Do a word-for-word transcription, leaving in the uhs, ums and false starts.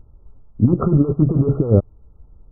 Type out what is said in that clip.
Litre de la cité des fleurs.